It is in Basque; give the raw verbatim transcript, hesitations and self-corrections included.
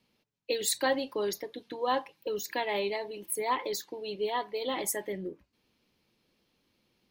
Euskadiko Estatutuak euskara erabiltzea eskubidea dela esaten du.